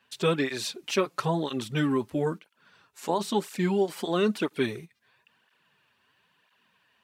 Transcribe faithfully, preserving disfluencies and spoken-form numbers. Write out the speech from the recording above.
Studies Chuck Collins' new report, Fossil Fuel Philanthropy.